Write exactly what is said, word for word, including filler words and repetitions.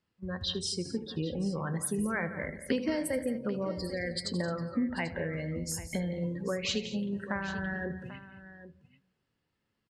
And that she's super cute and you want to see more of her. Because I think the world deserves to know who Piper is and where she came from.